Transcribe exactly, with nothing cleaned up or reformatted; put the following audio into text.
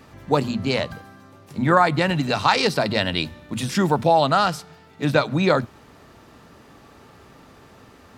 what he did. And your identity, the highest identity, which is true for Paul and us, is that we are